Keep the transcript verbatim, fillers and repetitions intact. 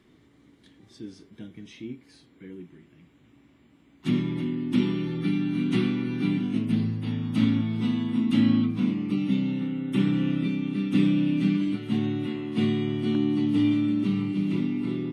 This is Duncan Sheik's Barely Breathing.